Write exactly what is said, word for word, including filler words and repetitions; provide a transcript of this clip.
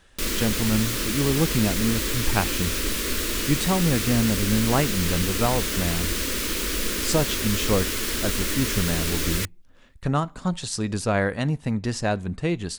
gentlemen, that you are looking at me with compassion. You tell me again that an enlightened and developed man, such, in short, as the future man will be, cannot consciously desire anything disadvantageous